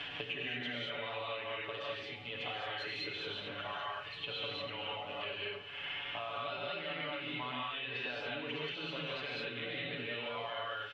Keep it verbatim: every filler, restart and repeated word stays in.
Put your hands together while I go places, see the entire system in the car. It's just something you don't want to do. Uh, another thing you're going to keep in mind is that more choices, like I said, you can go are